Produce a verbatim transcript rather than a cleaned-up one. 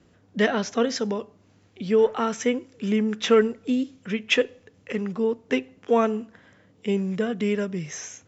There are stories about Yeo Ah Seng, Lim Cherng Yih Richard and Goh Teck Phuan in the database